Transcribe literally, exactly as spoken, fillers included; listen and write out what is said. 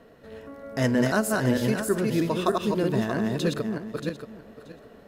And then outside, a huge group of people hopped in a van to go.